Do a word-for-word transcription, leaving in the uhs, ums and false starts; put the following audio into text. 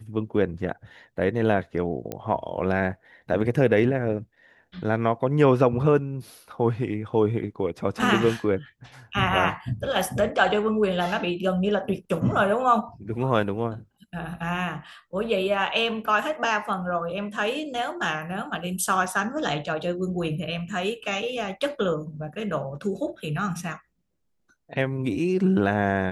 vương quyền chị ạ. Đấy nên là kiểu họ là, tại vì cái thời đấy là là nó có nhiều rồng hơn hồi hồi của trò chơi À, vương quyền. à, Vâng, à, tức là đến trò chơi vương quyền là nó bị gần như là tuyệt chủng rồi đúng không? đúng rồi, đúng rồi. À, à. Ủa vậy à, em coi hết ba phần rồi, em thấy nếu mà nếu mà đem so sánh với lại trò chơi vương quyền thì em thấy cái à, chất lượng và cái độ thu hút thì nó làm sao? Em nghĩ là